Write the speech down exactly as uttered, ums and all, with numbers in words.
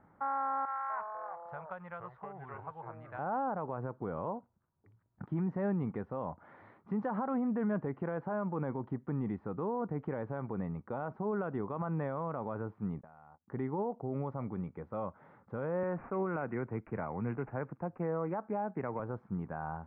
잠깐이라도 소홀을 하고 갑니다. 아, 라고 하셨고요. 김세은님께서 진짜 하루 힘들면 데키라에 사연 보내고 기쁜 일 있어도 데키라에 사연 보내니까 소울라디오가 맞네요 라고 하셨습니다. 그리고 공오삼구님께서 저의 소울라디오 데키라 오늘도 잘 부탁해요 얍얍 이라고 하셨습니다.